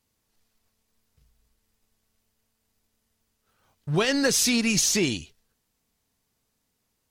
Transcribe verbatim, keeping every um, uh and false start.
When the C D C